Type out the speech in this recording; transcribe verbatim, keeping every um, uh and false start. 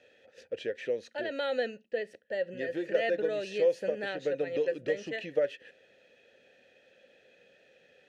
Znaczy jak Śląsk... Ale mamy, to jest pewne, nie wygra srebro tego mistrzostwa, jest nasze, to się będą do, doszukiwać